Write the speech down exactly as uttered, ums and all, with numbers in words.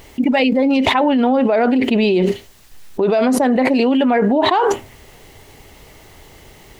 يجي بقى تاني يتحول ان هو يبقى راجل كبير، ويبقى مثلا داخل يقول لمربوحه